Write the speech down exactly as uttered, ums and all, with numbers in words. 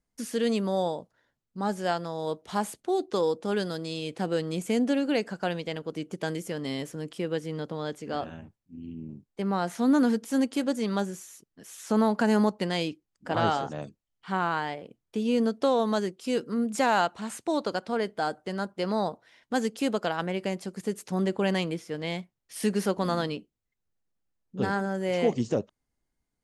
するにも、まずあの、パスポートを取るのに多分にせんドルぐらいかかるみたいなこと言ってたんですよね。そのキューバ人の友達が。ね、うん、で、まあ、そんなの普通のキューバ人、まずそのお金を持ってないから、ないですよね。はい。っていうのと、まずキュー、じゃあ、パスポートが取れたってなっても、まずキューバからアメリカに直接飛んでこれないんですよね。すぐそこなのに。うん、なので。飛行機自体